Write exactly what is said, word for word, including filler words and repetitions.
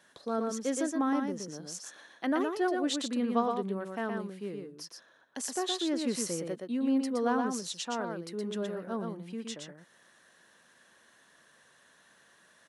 Plums isn't my business, and I don't wish to be involved in your family feuds, especially as you say that you mean to allow Missus Charlie to enjoy her own in future.